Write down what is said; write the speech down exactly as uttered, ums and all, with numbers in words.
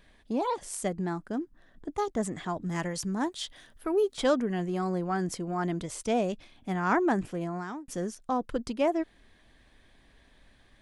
"Yes," said Malcolm, "but that doesn't help matters much, for we children are the only ones who want him to stay, and our monthly allowances, all put together,